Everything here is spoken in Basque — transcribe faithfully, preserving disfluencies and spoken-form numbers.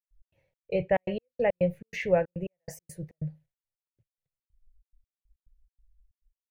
eta iheslarien fluxua geldiarazi zuten.